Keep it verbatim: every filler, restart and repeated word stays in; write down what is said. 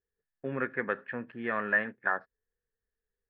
उम्र के बच्चों की ऑनलाइन क्लास